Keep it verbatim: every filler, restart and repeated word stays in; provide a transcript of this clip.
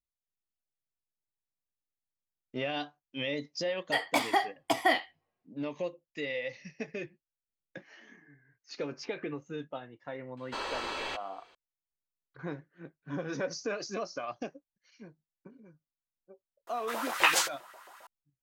いや、めっちゃ良かったです。残ってしかも近くのスーパーに買い物行ったりとか。じゃ、してしてました？あ、ほんとですか？なんか